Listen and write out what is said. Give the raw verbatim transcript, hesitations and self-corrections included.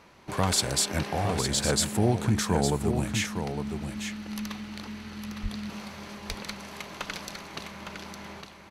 process and always has full control of the winch.